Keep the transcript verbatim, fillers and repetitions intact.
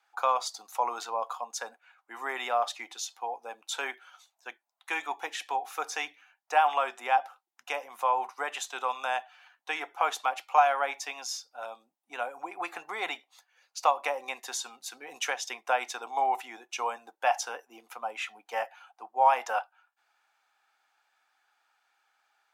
podcast and followers of our content, we really ask you to support them too. So Google Pitch Sport Footy, download the app, get involved, registered on there, do your post-match player ratings. Um, you know, we, we can really start getting into some, some interesting data. The more of you that join, the better the information we get, the wider